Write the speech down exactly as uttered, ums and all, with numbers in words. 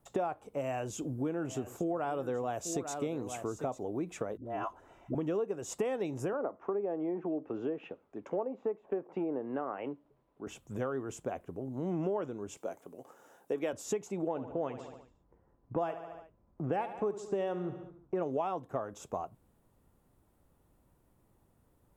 stuck as winners of four out of their last six games for a couple of weeks right now. When you look at the standings, they're in a pretty unusual position. They're twenty-six, fifteen, and nine. Very respectable, more than respectable. They've got sixty-one points, but that puts them in a wild card spot.